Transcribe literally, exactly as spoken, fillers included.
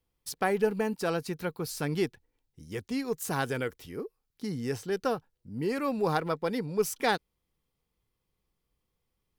Spider-Man चलचित्रको सङ्गीत यति उत्साहजनक थियो कि यसले त मेरो मुहारमा पनि मुस्कान